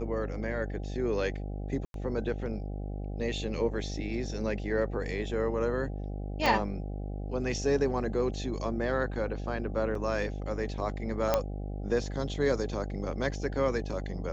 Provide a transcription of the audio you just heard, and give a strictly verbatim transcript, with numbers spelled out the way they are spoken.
the word America too, like people from a different nation overseas in like Europe or Asia or whatever. Yeah. Um, when they say they want to go to America to find a better life, are they talking about this country? Are they talking about Mexico? Are they talking about